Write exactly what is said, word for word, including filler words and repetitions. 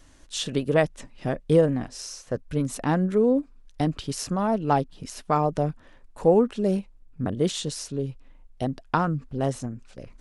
She regret her illness, said Prince Andrew, and he smiled like his father, coldly, maliciously, and unpleasantly.